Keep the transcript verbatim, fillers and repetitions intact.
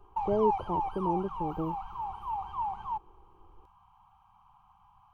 Barry clapped him on the shoulder.